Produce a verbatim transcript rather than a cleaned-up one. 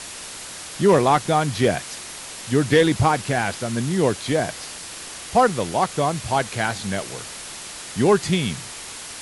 You are Locked On Jets, your daily podcast on the New York Jets, part of the Locked On Podcast Network, your team